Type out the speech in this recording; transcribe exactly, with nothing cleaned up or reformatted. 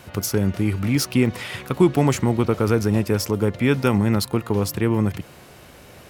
пациенты и их близкие, какую помощь могут оказать занятия с логопедом и насколько востребовано